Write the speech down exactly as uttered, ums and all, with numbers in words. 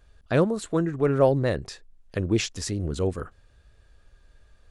I almost wondered what it all meant and wished the scene was over.